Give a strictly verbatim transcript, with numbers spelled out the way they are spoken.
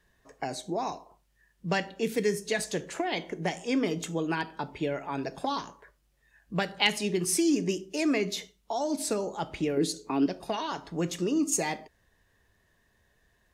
as well. But if it is just a trick, the image will not appear on the cloth. But as you can see, the image also appears on the cloth, which means that